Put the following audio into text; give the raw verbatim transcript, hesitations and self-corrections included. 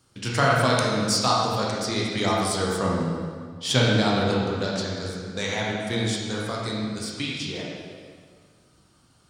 to try to fucking stop the fucking C H P officer from shutting down their little production because they haven't finished their fucking the speech yet.